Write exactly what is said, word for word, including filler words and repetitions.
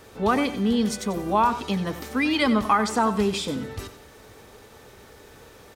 what it means to walk in the freedom of our salvation.